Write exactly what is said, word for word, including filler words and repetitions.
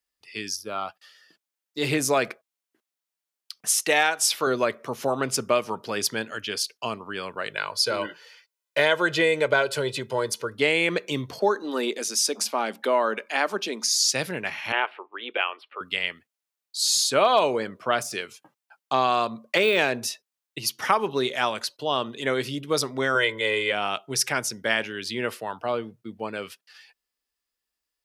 his uh, his like stats for like performance above replacement are just unreal right now. So mm-hmm. averaging about twenty-two points per game. Importantly, as a six five guard, averaging seven and a half rebounds per game. So impressive. Um, and he's probably Alex Plum. You know, if he wasn't wearing a uh, Wisconsin Badgers uniform, probably be one of